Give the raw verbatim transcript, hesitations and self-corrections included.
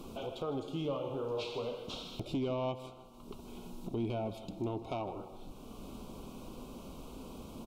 We'll turn the key on here real quick. Key off, we have no power.